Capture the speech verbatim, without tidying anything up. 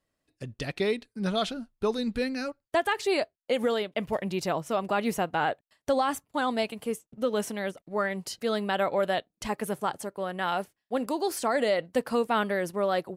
a decade, Natasha, building Bing out? That's actually a really important detail. So I'm glad you said that. The last point I'll make in case the listeners weren't feeling meta or that tech is a flat circle enough. When Google started, the co-founders were like,